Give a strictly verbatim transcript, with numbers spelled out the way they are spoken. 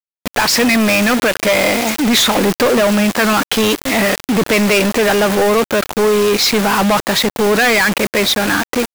tasse nemmeno, perché di solito le aumentano a chi è dipendente dal lavoro, per cui si va a botta sicura, e anche ai pensionati.